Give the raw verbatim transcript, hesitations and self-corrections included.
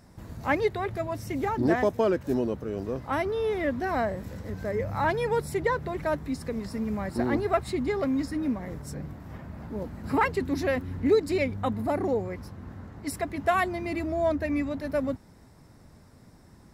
Они только вот сидят, Не да. попали к нему на прием, да? Они, да, это, они вот сидят, только отписками занимаются. Mm. Они вообще делом не занимаются. Вот. Хватит уже людей обворовывать. И с капитальными ремонтами, вот это вот.